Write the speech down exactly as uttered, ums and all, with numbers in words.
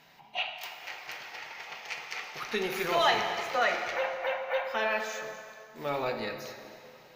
Ух ты, нифига. Стой, стой. Хорошо. Молодец.